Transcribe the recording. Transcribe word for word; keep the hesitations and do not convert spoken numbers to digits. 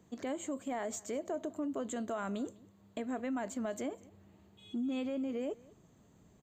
এটা শুকিয়ে আসছে ততক্ষণ পর্যন্ত আমি এভাবে মাঝে মাঝে নেড়ে নেড়ে